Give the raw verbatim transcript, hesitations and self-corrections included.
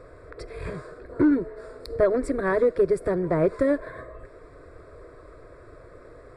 Bei uns im Radio geht es dann weiter